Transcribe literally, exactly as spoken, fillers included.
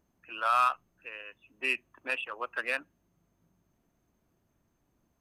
ilaa sideed meesha uga tageen